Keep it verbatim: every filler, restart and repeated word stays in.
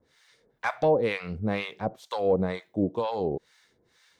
Apple เองใน App Store ใน Google